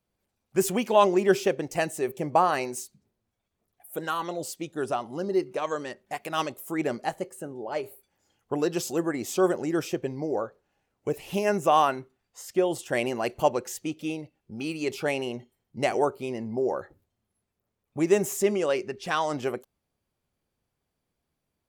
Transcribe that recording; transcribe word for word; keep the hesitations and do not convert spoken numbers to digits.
This week-long leadership intensive combines phenomenal speakers on limited government, economic freedom, ethics in life, religious liberty, servant leadership, and more, with hands-on skills training like public speaking, media training, networking, and more. We then simulate the challenge of a